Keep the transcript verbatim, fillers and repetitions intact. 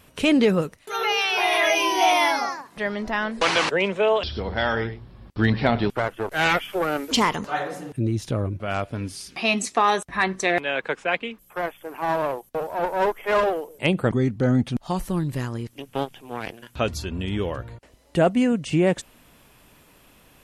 Kinderhook, Maryville, Germantown, Wyndham, Greenville, Schoharie, Greene County, Factor, Ashland, Chatham, and East Durham, Athens, Haines Falls, Hunter, and, uh, Coxsackie, Preston Hollow, o- o- Oak Hill, Ankrum, Great Barrington, Hawthorne Valley, New Baltimore, and Hudson, New York. W G X